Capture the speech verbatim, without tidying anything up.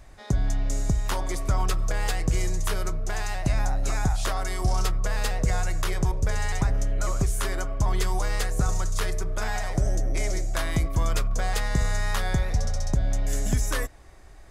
Focused on the bag, getting to the bag. Yeah, yeah. Shawty want a bag, gotta give her back. You can sit up on your ass, I'ma chase the bag. Anything for the bag. You say